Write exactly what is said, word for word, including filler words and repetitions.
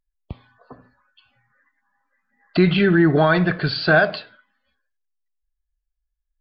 Did you rewind the cassette?